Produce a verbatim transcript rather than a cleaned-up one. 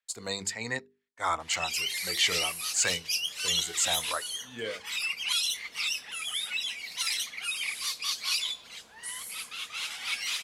to maintain it. God, I'm trying to make sure that I'm saying things that sound right here. Yeah.